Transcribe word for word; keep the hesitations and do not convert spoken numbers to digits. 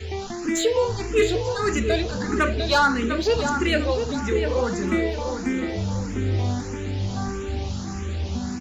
Почему мне пишут люди только когда пьяные? Неужели стрелка видео Родина?